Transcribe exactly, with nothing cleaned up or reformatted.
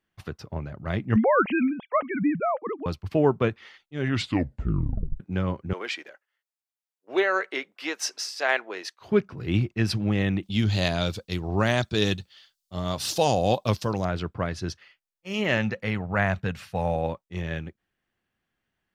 profit on that, right? Your margin is probably going to be about what it was before, but you know, you're still no no issue there. Where it gets sideways quickly is when you have a rapid uh, fall of fertilizer prices and a rapid fall in